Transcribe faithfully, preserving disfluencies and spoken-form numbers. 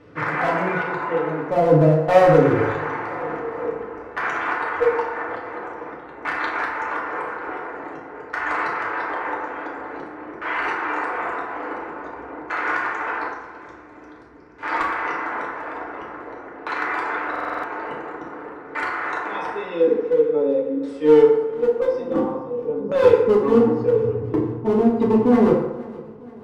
financial statement followed by others. Monsieur le Président, je voudrais prononcer aujourd'hui.